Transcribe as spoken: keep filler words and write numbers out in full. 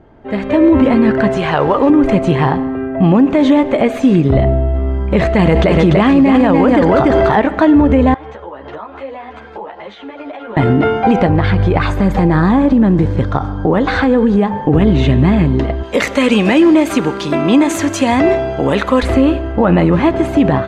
تهتم بأناقتها وأنوثتها. منتجات أسيل اختارت لك بعناية ودقة أرقى الموديلات والدانتيلات وأجمل الألوان لتمنحك إحساسا عارما بالثقة والحيوية والجمال. اختاري ما يناسبك من الستيان والكورسيه ومايوهات السباحة.